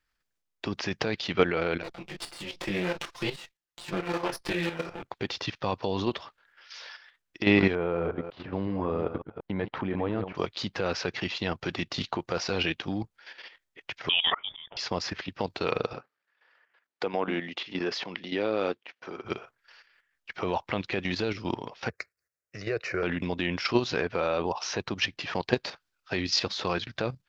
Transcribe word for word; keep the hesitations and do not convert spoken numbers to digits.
d'autres États qui veulent euh, la compétitivité à tout prix, qui veulent rester euh, compétitifs par rapport aux autres et euh, qui vont euh, y mettre tous les moyens, tu vois, quitte à sacrifier un peu d'éthique au passage et tout. Et tu peux, qui sont assez flippantes, euh, notamment le- l'utilisation de l'I A. Tu peux, tu peux avoir plein de cas d'usage où, en fait, l'I A, tu vas lui demander une chose, elle va avoir sept objectifs en tête, réussir ce résultat.